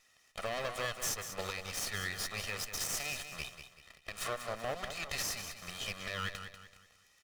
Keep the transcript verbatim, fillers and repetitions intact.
At all events, said Mullany seriously, he has deceived me, and from the moment he deceived me, he merited